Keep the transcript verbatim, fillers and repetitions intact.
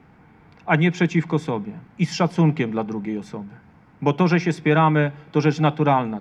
a nie przeciwko sobie i z szacunkiem dla drugiej osoby. Bo to, że się spieramy, to rzecz naturalna.